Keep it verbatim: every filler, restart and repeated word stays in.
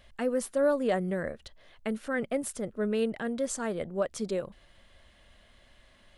I was thoroughly unnerved, and for an instant remained undecided what to do.